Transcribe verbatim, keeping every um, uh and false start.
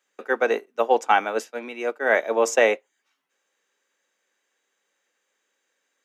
But it, the whole time I was feeling mediocre. I, I will say